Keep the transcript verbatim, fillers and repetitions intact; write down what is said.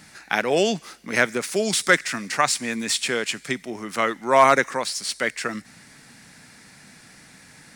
at all. We have the full spectrum, trust me, in this church, of people who vote right across the spectrum.